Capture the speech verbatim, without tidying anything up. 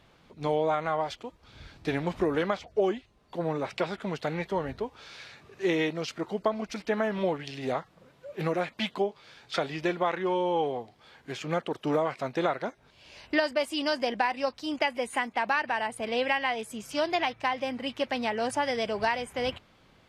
no dan abasto. Tenemos problemas hoy, como las casas como están en este momento. Eh, nos preocupa mucho el tema de movilidad. En horas pico, salir del barrio es una tortura bastante larga. Los vecinos del barrio Quintas de Santa Bárbara celebran la decisión del alcalde Enrique Peñalosa de derogar este decreto.